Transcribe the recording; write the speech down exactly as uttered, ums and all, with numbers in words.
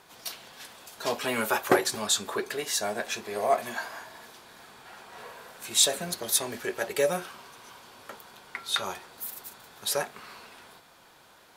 Car cleaner evaporates nice and quickly, so that should be alright in a few seconds by the time we put it back together. So, that's that.